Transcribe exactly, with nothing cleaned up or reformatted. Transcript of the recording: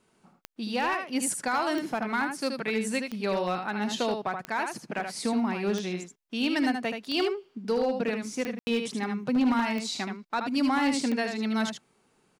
Я искал информацию про язык Йола, а нашел подкаст про всю мою жизнь. И именно таким добрым, сердечным, понимающим, обнимающим даже немножко